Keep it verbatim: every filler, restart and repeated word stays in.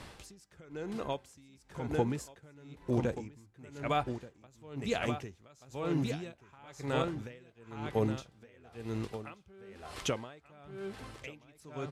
ob sie es können, ob sie Kompromiss können oder eben nicht. Aber was wollen wir eigentlich? Was wollen wir Hagener Wählerinnen und Wählerinnen und Jamaika, Angie zurück,